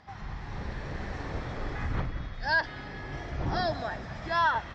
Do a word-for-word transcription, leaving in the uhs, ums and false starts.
Uh, oh my God.